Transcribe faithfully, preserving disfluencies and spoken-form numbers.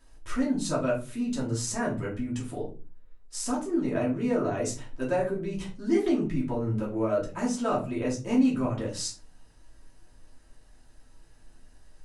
Prints of our feet on the sand were beautiful. Suddenly I realized that there could be living people in the world as lovely as any goddess.